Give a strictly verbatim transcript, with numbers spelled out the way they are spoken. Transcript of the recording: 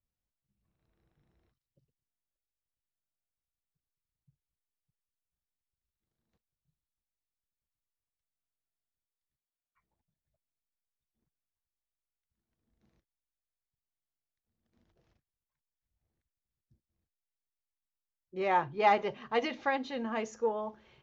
Yeah, yeah, I did. I did French in high school,